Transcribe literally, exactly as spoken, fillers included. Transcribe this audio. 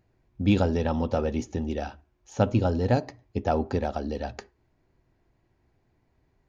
Bi galdera mota bereizten dira: zati galderak eta aukera galderak.